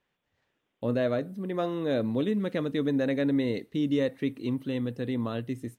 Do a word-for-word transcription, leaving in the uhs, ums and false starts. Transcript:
හොඳයි වෛද්‍යතුමනි මම මුලින්ම කැමති ඔබෙන් දැනගන්න මේ pediatric inflammatory multisystem